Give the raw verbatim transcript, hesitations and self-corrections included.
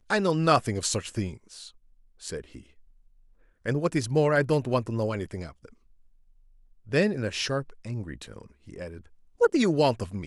"I know nothing of such things," said he. "And what is more, I don't want to know anything of them." Then, in a sharp, angry tone, he added, "What do you want of me?